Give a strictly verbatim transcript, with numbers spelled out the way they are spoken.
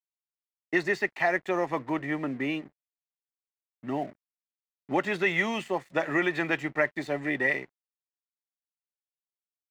Is this a character of a good human being? No. What is the use of that religion that you practice every day?